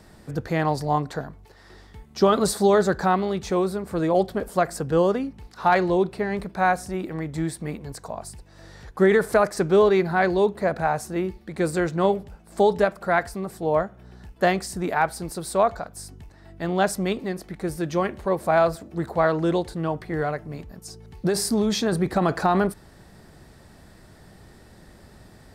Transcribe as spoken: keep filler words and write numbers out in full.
the panels long term. Jointless floors are commonly chosen for the ultimate flexibility, high load carrying capacity, and reduced maintenance cost. Greater flexibility and high load capacity because there's no full depth cracks in the floor thanks to the absence of saw cuts, and less maintenance because the joint profiles require little to no periodic maintenance. This solution has become a common